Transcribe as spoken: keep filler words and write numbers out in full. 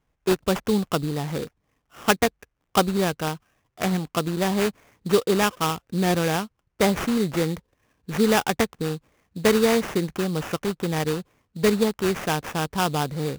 ایک پشتون قبیلہ ہے۔ خٹک قبیلہ کا اہم قبیلہ ہے جو علاقہ نرڑا، تحصیل جنڈ، ضلع اٹک میں دریائے سندھ کے مشرقی کنارے دریا کے ساتھ ساتھ آباد ہے۔